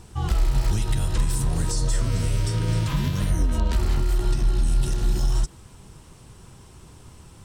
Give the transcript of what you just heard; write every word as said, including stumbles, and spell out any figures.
Wake up before it's too late. Where did we get lost?